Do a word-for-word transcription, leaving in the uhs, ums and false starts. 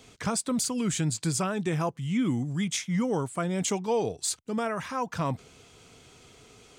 Custom solutions designed to help you reach your financial goals, no matter how complex.